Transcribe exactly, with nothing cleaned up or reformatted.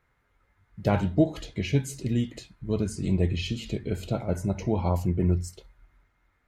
Da die Bucht geschützt liegt, wurde sie in der Geschichte öfter als Naturhafen benutzt.